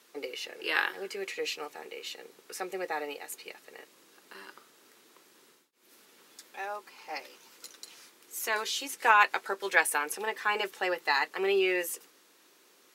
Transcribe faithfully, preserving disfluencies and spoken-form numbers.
foundation. Yeah. I would do a traditional foundation. Something without any S P F in it. Oh. Okay. So she's got a purple dress on, so I'm going to kind of play with that. I'm going to use